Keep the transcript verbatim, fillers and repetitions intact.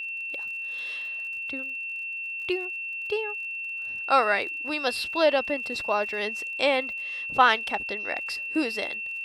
Yeah. Do, do, do. Alright, we must split up into squadrons and find Captain Rex, who's in